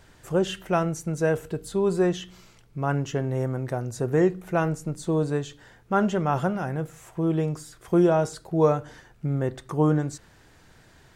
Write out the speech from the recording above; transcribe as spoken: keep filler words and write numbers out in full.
Frischpflanzensäfte zu sich, manche nehmen ganze Wildpflanzen zu sich, manche machen eine Frühlings-Frühjahrskur mit grünen